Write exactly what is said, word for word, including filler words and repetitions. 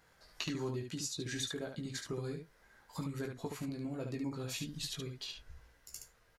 qui ouvre des pistes jusque-là inexplorées, renouvelle profondément la démographie historique.